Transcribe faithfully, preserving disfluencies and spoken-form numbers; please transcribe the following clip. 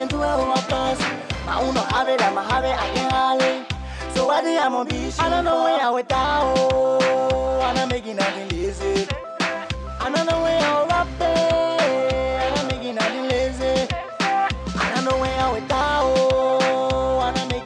I don't have it, I'ma have it, I can't hardly. So what do I'm be? I don't know where I went out. I'm not making nothing lazy. I don't know where I rap it. I'm not making nothing lazy. I don't know where I went out.